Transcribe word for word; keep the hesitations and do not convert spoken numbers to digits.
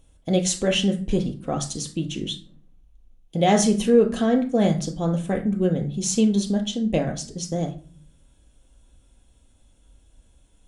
An expression of pity crossed his features, and as he threw a kind glance upon the frightened women, he seemed as much embarrassed as they.